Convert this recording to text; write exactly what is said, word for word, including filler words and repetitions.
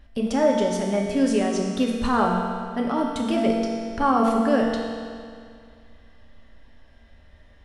Intelligence and enthusiasm give power, and ought to give it power for good.